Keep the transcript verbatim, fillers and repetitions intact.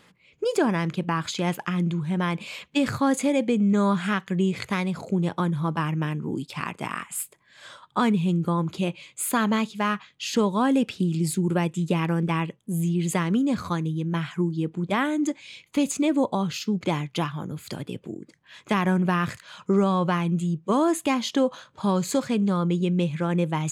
می‌دانم که بخشی از اندوه من به خاطر به ناحق ریختن خون آنها بر من روی کرده است. آن هنگام که سمک و شغال پیلزور و دیگران در زیرزمین خانه مهرویه بودند، فتنه و آشوب در جهان افتاده بود. در آن وقت راوندی بازگشت و پاسخ نامه مهران وزیر